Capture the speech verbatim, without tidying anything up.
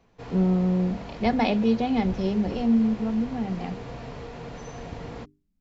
Ừm, nếu mà em đi trái ngành thì em nghĩ em mong muốn làm nào?